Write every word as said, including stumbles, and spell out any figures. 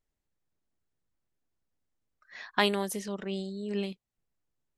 Ay, no, ese es horrible.